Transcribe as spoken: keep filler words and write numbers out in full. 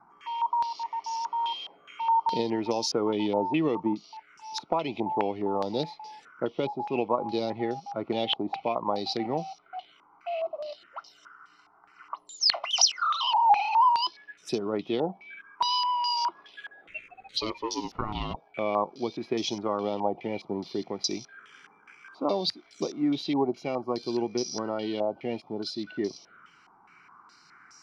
And there's also a uh, zero beat spotting control here on this. If I press this little button down here, I can actually spot my signal. That's it right there. Uh, what the stations are around my transmitting frequency. So I'll let you see what it sounds like a little bit when I uh, transmit a C Q.